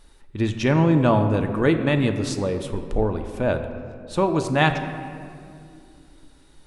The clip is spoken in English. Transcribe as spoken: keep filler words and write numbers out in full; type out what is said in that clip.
It is generally known that a great many of the slaves were poorly fed, so it was natural